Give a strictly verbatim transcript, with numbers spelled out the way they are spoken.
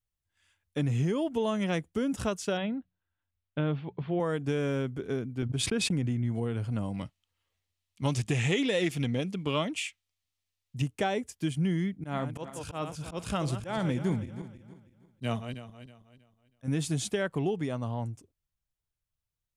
een heel belangrijk punt gaat zijn uh, voor de, uh, de beslissingen die nu worden genomen. Want de hele evenementenbranche, die kijkt dus nu naar ja, wat, gaat, wat gaan ze daarmee doen. Ja, ja, ja, ja. En er is een sterke lobby aan de hand.